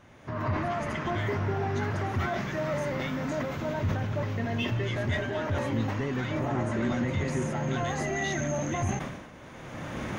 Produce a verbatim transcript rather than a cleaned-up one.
Dès le soir, c'est mon effet de Paris.